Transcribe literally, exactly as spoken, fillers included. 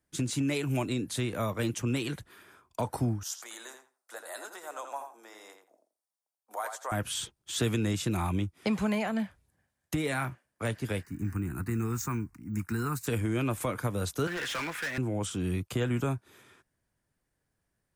sin signalhorn ind til at rent tonalt og kunne spille blandt andet det her nummer med White Stripes, Seven Nation Army. Imponerende. Det er rigtig, rigtig imponerende, og det er noget, som vi glæder os til at høre, når folk har været afsted her i sommerferien, vores øh, kære lyttere.